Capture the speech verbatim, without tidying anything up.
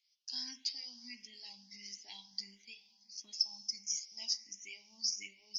quatre rue de la Buzarderie, soixante-dix-neuf, zéro zéro